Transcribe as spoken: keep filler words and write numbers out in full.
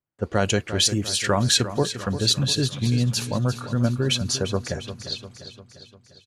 The project received strong support from businesses, unions, former crew members, and several captains.